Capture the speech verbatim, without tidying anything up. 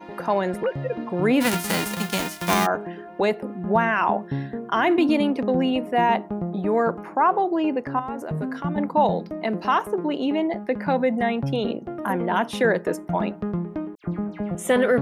Cohen's grievances against Barr with, "Wow, I'm beginning to believe that you're probably the cause of the common cold and possibly even the COVID nineteen. I'm not sure at this point." Senate